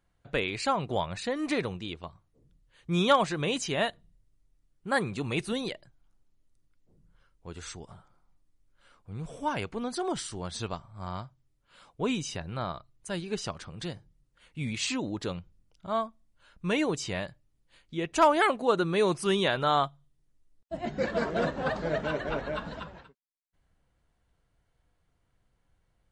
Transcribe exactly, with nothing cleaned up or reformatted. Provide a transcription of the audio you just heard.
北上广深这种地方，你要是没钱，那你就没尊严。我就说，我说话也不能这么说，是吧？啊，我以前呢，在一个小城镇，与世无争啊，没有钱，也照样过得没有尊严呢。